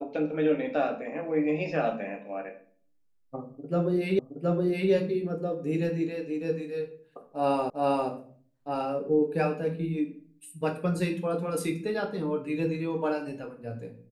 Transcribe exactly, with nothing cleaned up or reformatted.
लोकतंत्र में जो नेता आते हैं वो यहीं से आते हैं तुम्हारे। हाँ, मतलब यही मतलब यही है कि मतलब धीरे धीरे धीरे धीरे आ, आ, आ, वो क्या होता है कि बचपन से ही थोड़ा थोड़ा सीखते जाते हैं और धीरे धीरे वो बड़ा नेता बन जाते हैं।